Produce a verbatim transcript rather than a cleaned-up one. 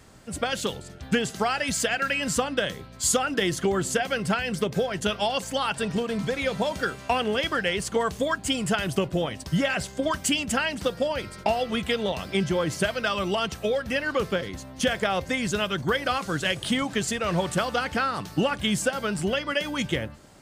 Specials this Friday, Saturday, and Sunday. Sunday, score seven times the points on all slots, including video poker. On Labor Day, score fourteen times the points. Yes, fourteen times the points. All weekend long, enjoy seven dollar lunch or dinner buffets. Check out these and other great offers at Q Casino and Hotel dot com. Lucky Sevens Labor Day weekend.